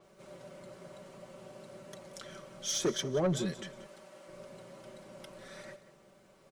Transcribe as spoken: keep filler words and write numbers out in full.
Six ones it.